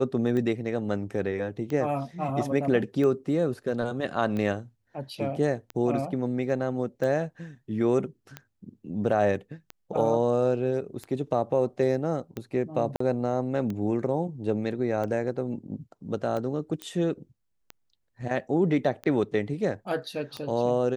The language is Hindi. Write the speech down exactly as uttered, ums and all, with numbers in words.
तो तुम्हें भी देखने का मन करेगा, ठीक है। हाँ हाँ हाँ, इसमें एक बताना। लड़की होती है, उसका नाम है आन्या। अच्छा। ठीक है, और हाँ उसकी मम्मी का नाम होता है योर ब्रायर। हाँ और उसके जो पापा होते हैं ना, उसके हाँ पापा का नाम मैं भूल रहा हूँ, जब मेरे को याद आएगा तो बता दूंगा। कुछ है, वो डिटेक्टिव होते हैं, ठीक है। अच्छा अच्छा अच्छा। और